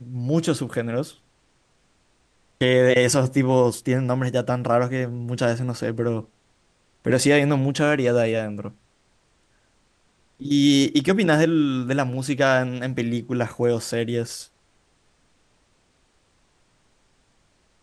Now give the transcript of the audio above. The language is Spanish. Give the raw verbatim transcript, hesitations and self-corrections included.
muchos subgéneros, que de esos tipos tienen nombres ya tan raros que muchas veces no sé, pero, pero sigue habiendo mucha variedad ahí adentro. ¿Y, y qué opinas del- de la música en, en películas, juegos, series?